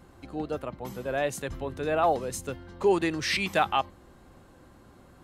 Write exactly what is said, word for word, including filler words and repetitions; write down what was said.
di coda tra Pontedera Est e Pontedera Ovest, code in uscita a